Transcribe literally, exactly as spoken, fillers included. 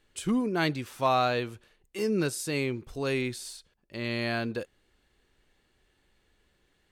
two ninety-five in the same place. And